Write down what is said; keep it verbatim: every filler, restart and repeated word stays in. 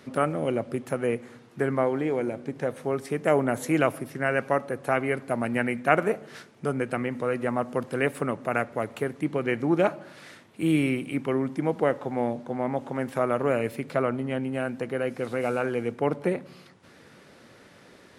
encontrarnos en las pistas de, del Maulí o en las pistas de fútbol siete. Aún así, la oficina de deportes está abierta mañana y tarde, donde también podéis llamar por teléfono para cualquier tipo de duda. Y, y por último, pues como, como hemos comenzado la rueda, decir que a los niños y niñas de Antequera hay que regalarle deporte.